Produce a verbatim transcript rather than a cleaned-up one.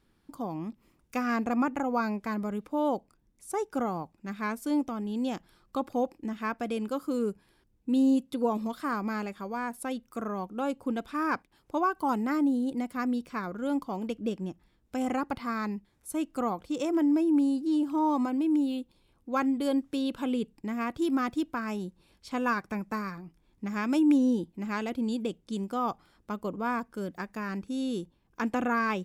ของการระมัดระวังการบริโภคไส้กรอกนะคะซึ่งตอนนี้เนี่ยก็พบนะคะประเด็นก็คือมีจั่วหัวข่าวมาเลยค่ะว่าไส้กรอกด้อยคุณภาพเพราะว่าก่อนหน้านี้นะคะมีข่าวเรื่องของเด็กๆเนี่ยไปรับประทานไส้กรอกที่เอ๊ะมันไม่มียี่ห้อมันไม่มีวันเดือนปีผลิตนะคะที่มาที่ไปฉลากต่างๆนะคะไม่มีนะคะแล้วทีนี้เด็กกินก็ปรากฏว่าเกิดอาการที่อันตราย